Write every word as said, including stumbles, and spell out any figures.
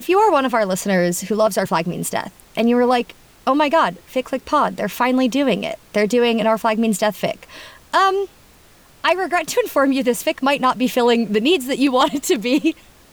If you are one of our listeners who loves Our Flag Means Death, and you were like, oh my god, Fic Click Pod, they're finally doing it. They're doing an Our Flag Means Death fic. Um, I regret to inform you this fic might not be filling the needs that you want it to be.